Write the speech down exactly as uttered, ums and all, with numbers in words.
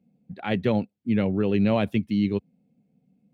I don't, you know, really know. I think the Eagles